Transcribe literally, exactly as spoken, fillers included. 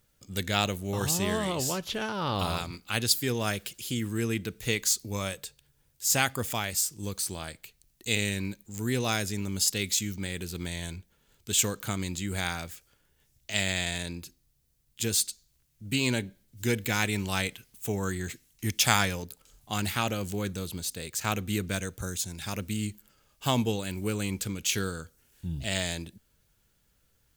the God of War oh, series. Oh, watch out. Um, I just feel like he really depicts what sacrifice looks like in realizing the mistakes you've made as a man, the shortcomings you have, and just being a good guiding light for your, your child on how to avoid those mistakes, how to be a better person, how to be humble and willing to mature. Hmm. And